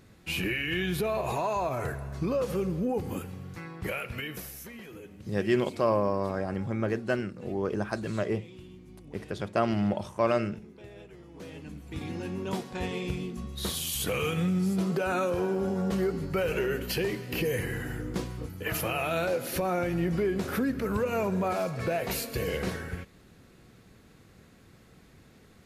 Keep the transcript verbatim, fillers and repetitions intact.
She's a hard loving woman got me feeling. هي دي نقطة يعني مهمة جدا، وإلى حد ما إيه اكتشفتها مؤخرا. Sundown, you better take care. If I find you've been creeping around my back stairs.